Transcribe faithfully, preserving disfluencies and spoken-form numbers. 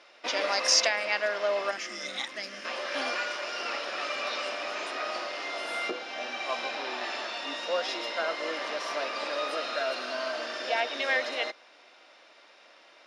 And like staring at her little Russian thing. And probably before she's probably just like overcrowded now. Yeah, I can do everything.